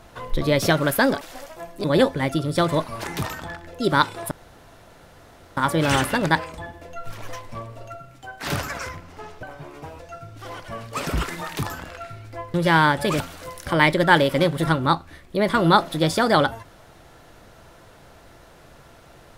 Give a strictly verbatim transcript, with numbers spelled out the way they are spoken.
直接消除了三个，左右来进行消除，一把砸碎了三个蛋。用下这边，看来这个蛋里肯定不是汤姆猫，因为汤姆猫直接消掉了。